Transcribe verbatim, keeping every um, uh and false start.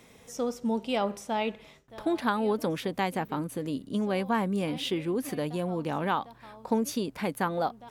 So smoky outside. 通常我总是待在房子里，因为外面是如此的烟雾缭绕，空气太脏了。